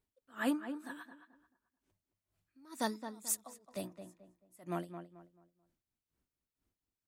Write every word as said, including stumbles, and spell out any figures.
I know that. Mother loves old things, said Molly.